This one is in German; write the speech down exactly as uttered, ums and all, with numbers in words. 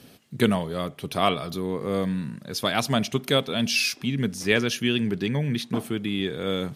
Genau, ja, total. Also ähm, es war erstmal in Stuttgart ein Spiel mit sehr, sehr schwierigen Bedingungen, nicht nur für die, äh,